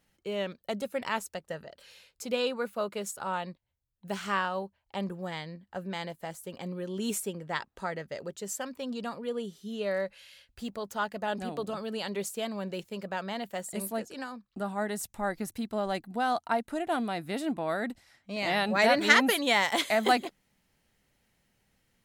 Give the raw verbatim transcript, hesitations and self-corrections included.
um, a different aspect of it. Today, we're focused on the how and when of manifesting and releasing that part of it, which is something you don't really hear people talk about. And no. People don't really understand when they think about manifesting. It's like, you know, the hardest part, because people are like, well, I put it on my vision board. Yeah. And why didn't it happen yet? And like,